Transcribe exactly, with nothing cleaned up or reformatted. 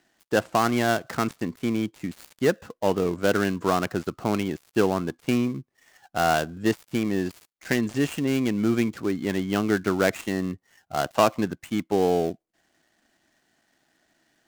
Stefania Constantini to skip, although veteran Veronica Zapponi is still on the team. Uh, this team is transitioning and moving to a, in a younger direction, uh, talking to the people,